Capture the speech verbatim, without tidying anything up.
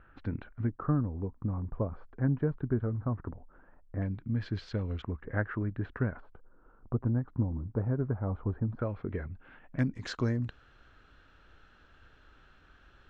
The Colonel looked nonplussed and just a bit uncomfortable, and Missus Sellers looked actually distressed. But the next moment the head of the house was himself again, and exclaimed,